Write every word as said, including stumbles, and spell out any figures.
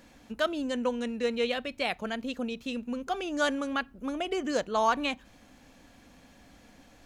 ก็มีเงินลงเงินเดือนเยอะแยะไปแจกคนนั้นทีคนนี้ทีมึงก็มีเงินมึงมามึงไม่ได้เดือดร้อนไง